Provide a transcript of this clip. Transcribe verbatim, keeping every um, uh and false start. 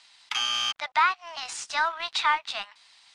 The baton is still recharging.